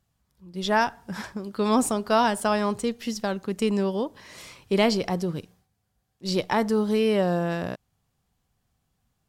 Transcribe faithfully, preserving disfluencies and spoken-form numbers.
Déjà, on commence encore à s'orienter plus vers le côté neuro. Et là, j'ai adoré. J'ai adoré... Euh...